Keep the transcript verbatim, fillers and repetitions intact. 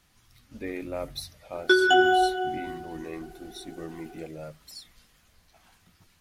The labs has since been renamed to Cybermedia Labs.